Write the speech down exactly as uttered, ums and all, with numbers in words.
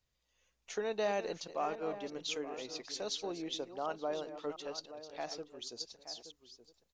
Trinidad and Tobago demonstrated a successful use of non-violent protest and passive resistance.